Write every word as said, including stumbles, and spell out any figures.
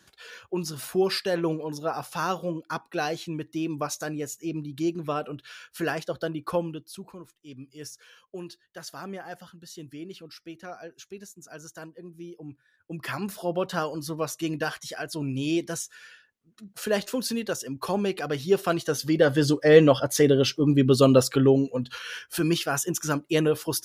unsere Vorstellungen, unsere Erfahrungen abgleichen mit dem, was dann jetzt eben die Gegenwart und vielleicht auch dann die kommende Zukunft eben ist. Und das war mir einfach ein bisschen wenig und später, spätestens als es dann irgendwie um, um Kampfroboter und sowas ging, dachte ich also, nee, das vielleicht funktioniert das im Comic, aber hier fand ich das weder visuell noch erzählerisch irgendwie besonders gelungen und für mich war es insgesamt eher eine Frustration